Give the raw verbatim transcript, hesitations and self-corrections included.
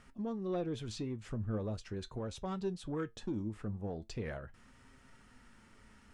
Among the letters received from her illustrious correspondents were two from Voltaire.